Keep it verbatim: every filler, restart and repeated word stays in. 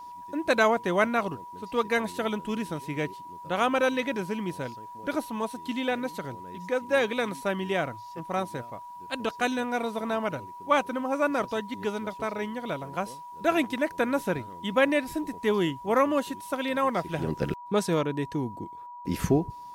انت دعوتي وان نغرد ستوقع الشغل توريسا سيغاتي دغامر اللي قد زي المثال دغس موسط كليلا نشغل يقصد يقلان نصا مليارا من فرنسا الدقال لنا رزقنا مدن واتنا مهزا نار توجي قزن دختار رين يغلا لنغاس دغن كنكت النصري يباني رسنت التوي ورموشي تسغلينا ونفلها ما سيورا دي توقو